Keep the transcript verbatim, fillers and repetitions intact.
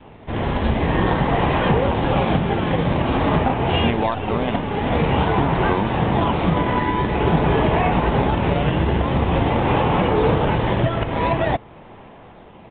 He walked around.